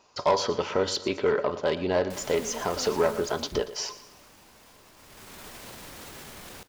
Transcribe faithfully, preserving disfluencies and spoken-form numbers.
Also the first Speaker of the United States House of Representatives.